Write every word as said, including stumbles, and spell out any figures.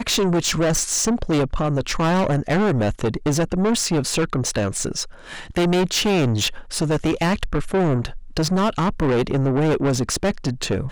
action which rests simply upon the trial and error method is at the mercy of circumstances. They may change so that the act performed does not operate in the way it was expected to.